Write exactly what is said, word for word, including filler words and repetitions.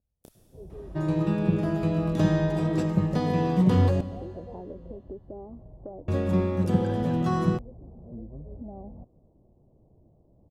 How to take this off, but no.